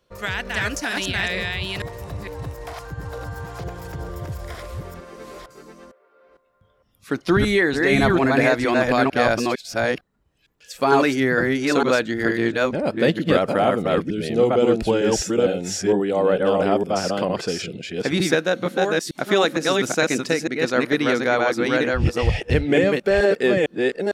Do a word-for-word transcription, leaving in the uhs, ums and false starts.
Brad D'Antonio, you know. For three years, Dane, I've wanted to have you on the podcast. It's finally here. He's so glad you're here, dude. Yeah, thank you, Brad, for having me. There's no better place than where we are right now to have this conversation. Have you said that before? I feel like this is the second take because our video guy wasn't ready. It may have been.